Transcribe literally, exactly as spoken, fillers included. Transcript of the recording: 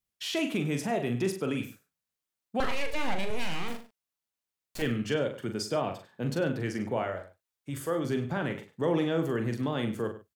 shaking his head in disbelief. "What are you doing here?" Tim jerked with a start and turned to his inquirer. He froze in panic, rolling over in his mind for a